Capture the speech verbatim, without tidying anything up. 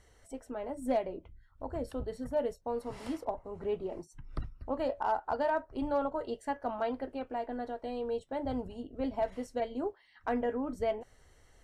six minus z eight. Okay, so this is the response of these gradients. Okay, uh, अगर आप इन दोनों को एक साथ कंबाइन करके अप्लाई करना चाहते हैं इमेज पे, then we will have this value under root z